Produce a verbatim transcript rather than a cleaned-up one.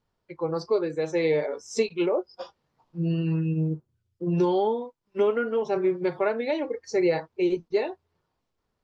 que conozco desde hace siglos, mmm, no, no, no, no, o sea, mi mejor amiga yo creo que sería ella,